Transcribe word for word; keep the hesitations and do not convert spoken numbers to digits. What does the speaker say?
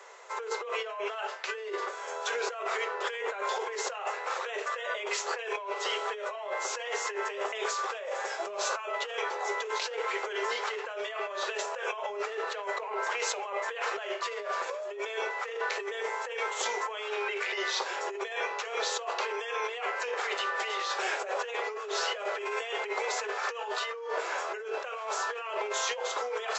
Sbury en athlée, tu nous as vu de près, t'as trouvé ça vrai, fait extrêmement différent, c'est, c'était exprès. Dans ce rap game, beaucoup de checks, puis veulent niquer ta mère, moi je reste tellement honnête qu'il y a encore le prix sur ma paire Nike. Les mêmes têtes, les mêmes thèmes, souvent ils négligent. Les mêmes gums sortent les mêmes merdes depuis dix piges. La technologie a pénètre, des concepteurs d'îlots, mais le talent se perd, donc sur ce coup, merci.